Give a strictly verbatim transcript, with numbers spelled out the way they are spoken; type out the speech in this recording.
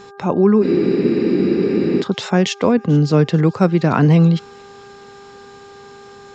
Paolo tritt falsch deuten, sollte Luca wieder anhänglich